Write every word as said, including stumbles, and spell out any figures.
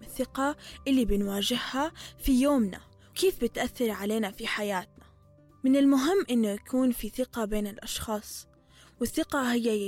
الثقة اللي بنواجهها في يومنا وكيف بتأثر علينا في حياتنا. من المهم إنه يكون في ثقة بين الأشخاص، والثقة هي